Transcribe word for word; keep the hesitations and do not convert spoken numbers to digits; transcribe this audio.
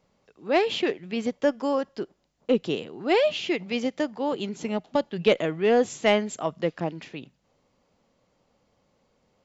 where should visitor go to okay where should visitor go in Singapore to get a real sense of the country?